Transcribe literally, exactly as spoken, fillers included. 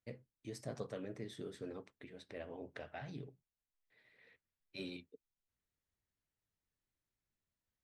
Eh, Yo estaba totalmente desilusionado porque yo esperaba un caballo. Y